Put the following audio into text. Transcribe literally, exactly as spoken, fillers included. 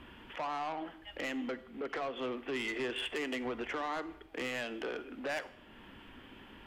file, and be because of the his standing with the tribe, and uh, that